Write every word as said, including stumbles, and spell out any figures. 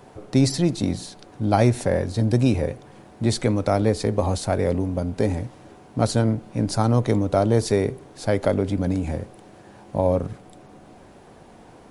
तीसरी चीज़ लाइफ है, ज़िंदगी है, जिसके मुताले से बहुत सारे अलूम बनते हैं। मसलन इंसानों के मुताले से साइकोलॉजी बनी है और